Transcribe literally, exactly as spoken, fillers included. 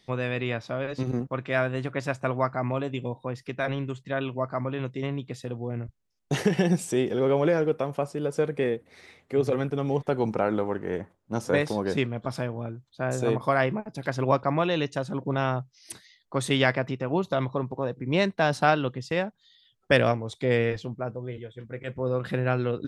como debería, ¿sabes? Ujú. Porque de hecho que sea hasta el guacamole, digo, ojo, es que tan industrial el guacamole no tiene ni que ser bueno. Sí, el guacamole es algo tan fácil de hacer que, que Ujú. usualmente no me gusta comprarlo porque, no sé, es ¿Ves? como que... Sí, me pasa igual. ¿Sabes? A lo Sí, mejor ahí machacas el guacamole, le echas alguna cosilla que a ti te gusta, a lo mejor un poco de pimienta, sal, lo que sea. Pero vamos, que es un plato que yo siempre que puedo en general lo,